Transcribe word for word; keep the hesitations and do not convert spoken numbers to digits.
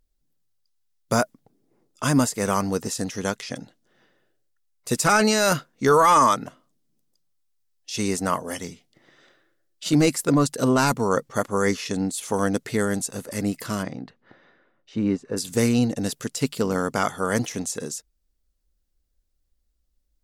But I must get on with this introduction. Titania, you're on. She is not ready. She makes the most elaborate preparations for an appearance of any kind. She is as vain and as particular about her entrances